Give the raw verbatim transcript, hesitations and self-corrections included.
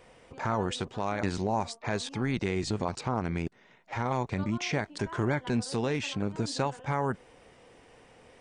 Power supply is lost, has three days of autonomy. How can be checked the correct installation of the self-powered